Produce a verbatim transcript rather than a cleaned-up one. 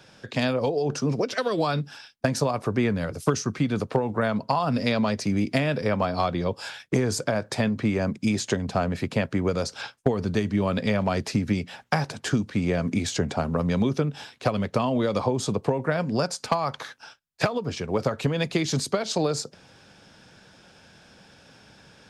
Canada, O O Tunes, whichever one. Thanks a lot for being there. The first repeat of the program on A M I T V and A M I Audio is at ten p.m. Eastern Time. If you can't be with us for the debut on A M I T V at two p.m. Eastern Time. Ramya Muthan, Kelly McDonald, we are the hosts of the program. Let's talk television with our communication specialist,